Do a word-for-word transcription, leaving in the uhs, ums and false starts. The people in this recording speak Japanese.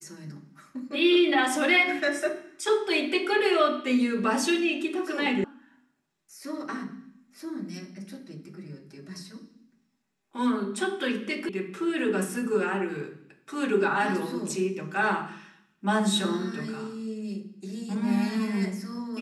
そういうの。いいな、それちょっと行ってくるよっていう場所に行きたくないです。そう、あ、そうね、ちょっと行ってくるよっていう場所。うん、ちょっと行ってくる。プールがすぐある、プールがあるお家とかマンションとか。いい、いいね、そう